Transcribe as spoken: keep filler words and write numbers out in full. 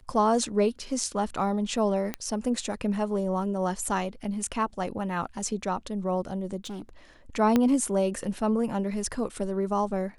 Claus raked his left arm and shoulder. Something struck him heavily along the left side, and his cap light went out as he dropped and rolled under the Jeep, drawing in his legs and fumbling under his coat for the revolver.